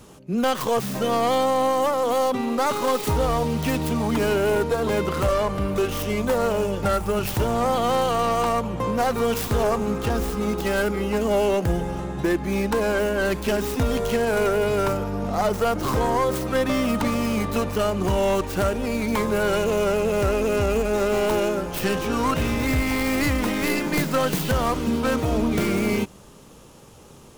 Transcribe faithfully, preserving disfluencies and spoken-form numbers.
نخواستم نخواستم که توی دلت غم بشینه، نذاشتم نذاشتم کسی گریه‌امو ببینه، کسی که ازت خواست بری بی تو تنها ترینه. چجوری میذاشتم بمونی